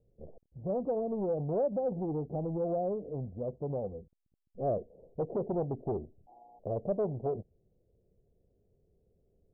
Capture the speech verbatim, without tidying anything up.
Don't go anywhere. More BuzzFeed coming your way in just a moment. All right, let's get to number two. Uh, a couple of important